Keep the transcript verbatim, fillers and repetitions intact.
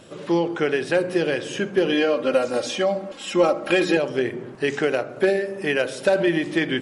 pour que les intérêts supérieurs de la nation soient préservés et que la paix et la stabilité du